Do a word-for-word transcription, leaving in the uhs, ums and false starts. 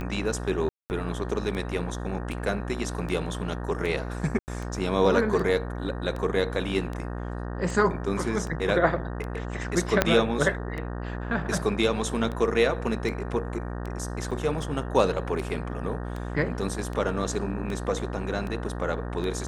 escondidas, pero, pero nosotros le metíamos como picante y escondíamos una correa. Se llamaba la correa, la, la correa caliente. Eso. Entonces era escondíamos escondíamos una correa, ponete, porque escogíamos una cuadra, por ejemplo, ¿no? ¿Qué? Entonces, para no hacer un, un espacio tan grande, pues para poderse